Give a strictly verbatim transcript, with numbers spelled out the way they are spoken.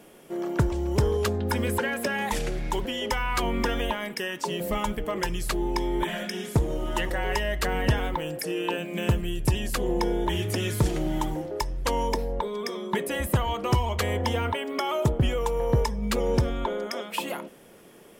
Chifam pipa many so many so yeka yeka ya menti enemy tisu bitisu oh me taste odo baby I'm in my opio no shia